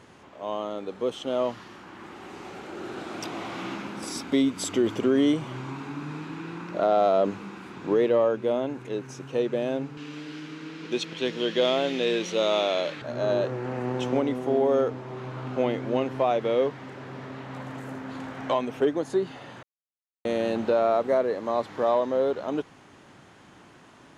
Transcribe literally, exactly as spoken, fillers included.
on the Bushnell Speedster three um, radar gun. It's a K-band. This particular gun is uh, at twenty-four point one five zero on the frequency, and uh, I've got it in miles per hour mode. I'm just